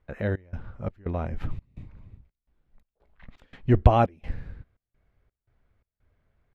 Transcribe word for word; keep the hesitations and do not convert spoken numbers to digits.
that area of your life. Your body.